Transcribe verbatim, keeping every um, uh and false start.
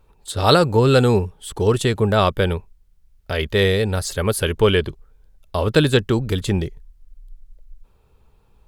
చాలా గోల్లను స్కోరు చేయకుండా ఆపాను, అయితే నా శ్రమ సరిపోలేదు, అవతలి జట్టు గెలిచింది.